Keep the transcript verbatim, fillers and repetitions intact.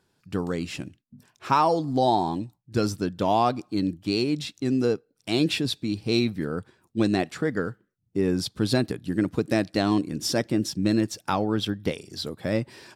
duration. How long does the dog engage in the anxious behavior when that trigger is presented? You're going to put that down in seconds, minutes, hours, or days, okay?